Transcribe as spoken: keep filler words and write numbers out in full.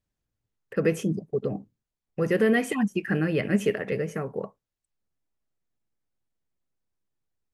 特别亲子互动。我觉得那象棋可能也能起到这个效果。